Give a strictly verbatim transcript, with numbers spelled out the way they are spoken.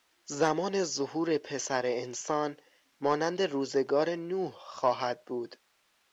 زمان ظهور پسر انسان مانند روزگار نوح خواهد بود.